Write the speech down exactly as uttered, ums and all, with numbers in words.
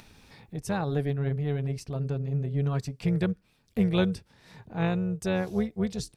It's our living room here in East London in the United Kingdom, England, and uh, we, we just